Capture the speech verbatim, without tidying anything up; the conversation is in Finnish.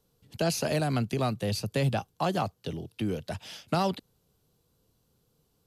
tässä elämäntilanteessa tehdä ajattelutyötä. Nauti